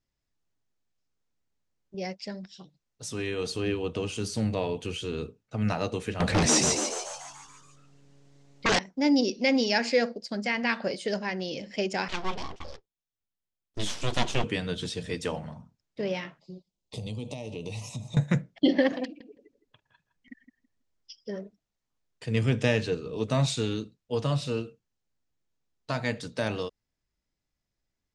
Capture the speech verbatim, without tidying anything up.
也正好。所以所以我都是送到，就是他们拿到都非常开心。对，那你那你要是从加拿大回去的话，你黑胶还会来吗？你是说在这边的这些黑胶吗？对呀。肯定会带着的。是。肯定会带着的。我当时我当时大概只带了